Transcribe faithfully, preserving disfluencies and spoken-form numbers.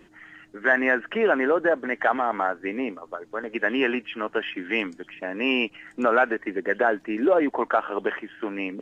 ואני אזכיר, אני לא יודע בני כמה המאזינים, אבל בוא נגיד, אני יליד שנות ה-שבעים, וכשאני נולדתי וגדלתי, לא היו כל כך הרבה חיסונים,